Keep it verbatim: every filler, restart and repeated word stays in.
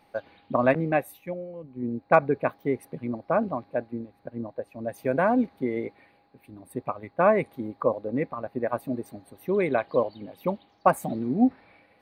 dans l'animation d'une table de quartier expérimentale dans le cadre d'une expérimentation nationale qui est financée par l'État et qui est coordonnée par la Fédération des centres sociaux, et la coordination passe en nous.